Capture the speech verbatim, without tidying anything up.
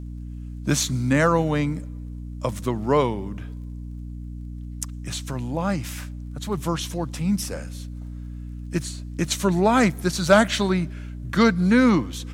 This narrowing of the road is for life. That's what verse fourteen says. It's, it's for life. This is actually good news.